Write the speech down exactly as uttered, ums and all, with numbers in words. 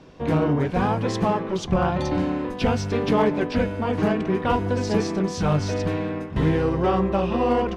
Go without a spark or splat, just enjoy the trip, my friend, we've got the system sussed. We'll run the hard